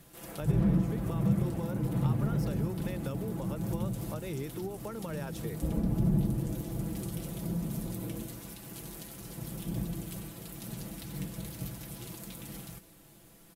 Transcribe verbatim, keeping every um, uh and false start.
અને વૈશ્વિક બાબતો પર આપણા સહયોગને નવું મહત્વ અને હેતુઓ પણ મળ્યા છે.